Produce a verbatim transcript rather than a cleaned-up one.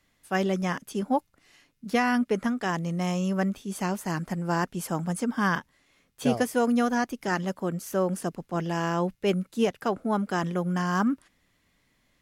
ไฟระยะที่หกอย่างเป็นทางการในวันที่ยี่สิบสามธันวาคมปีสองพันสิบห้าที่กระทรวงโยธาธิการและขนส่งสปป.ลาวเป็นเกียรติเข้าร่วมการลงนาม